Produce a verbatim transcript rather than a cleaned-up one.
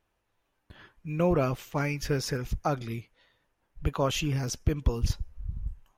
Nora finds herself ugly because she has pimples.